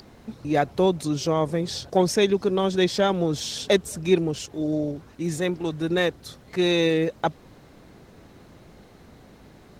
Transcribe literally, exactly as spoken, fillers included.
E a todos os jovens, o conselho que nós deixamos é de seguirmos o exemplo de Neto, que a